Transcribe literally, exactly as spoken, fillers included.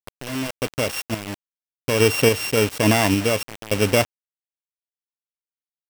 för resurser som andra som behöver bättre